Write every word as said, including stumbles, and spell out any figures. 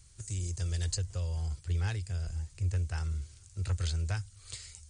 i també en el sector primari que, que intentam representar.